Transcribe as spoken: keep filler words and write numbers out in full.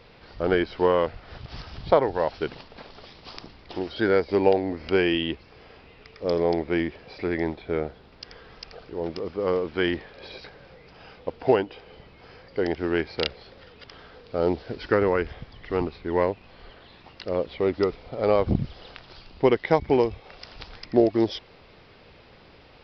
and these were saddle grafted. You can see there's the long V, a long V slitting into a V, a point going into a recess, and it's grown away tremendously well. Uh, it's very good, and I've put a couple of Morgan's